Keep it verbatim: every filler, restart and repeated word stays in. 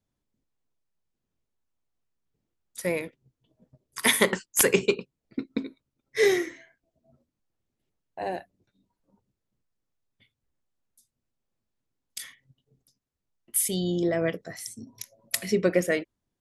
Sí, sí. Ah, sí, la verdad, sí. Sí, porque soy.